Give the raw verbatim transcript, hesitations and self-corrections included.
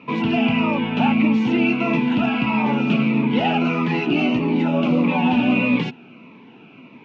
Down, I can see the clouds gathering in your eyes.